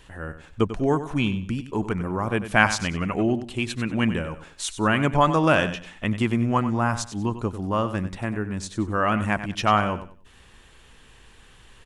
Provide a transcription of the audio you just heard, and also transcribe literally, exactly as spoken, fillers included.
her. The poor queen beat open the rotted fastening of an old casement window, sprang upon the ledge, and giving one last look of love and tenderness to her unhappy child,